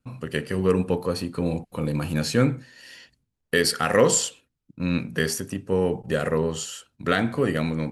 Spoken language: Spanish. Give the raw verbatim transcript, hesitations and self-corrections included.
porque hay que jugar un poco así como con la imaginación. Es arroz, mm, de este tipo de arroz blanco, digamos, no,